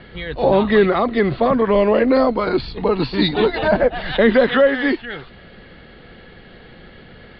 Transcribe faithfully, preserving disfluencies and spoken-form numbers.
Here oh, I'm getting, like I'm getting fondled on right now by, by the seat. Look at that. Ain't that crazy?